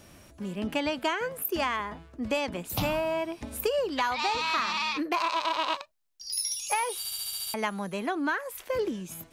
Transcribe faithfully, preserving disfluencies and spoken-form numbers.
¡Miren qué elegancia! Debe ser... ¡Sí, la oveja! Es la modelo más feliz.